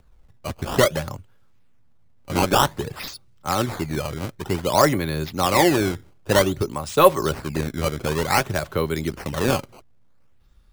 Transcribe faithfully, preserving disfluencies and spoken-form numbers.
Okay, shut down. I got this. I understood the argument, because the argument is not only could I be putting myself at risk of getting COVID, I could have COVID and give it to somebody else.